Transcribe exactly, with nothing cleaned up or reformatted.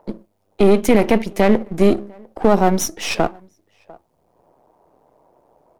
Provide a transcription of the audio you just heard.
et était la capitale des Khwarramshahi.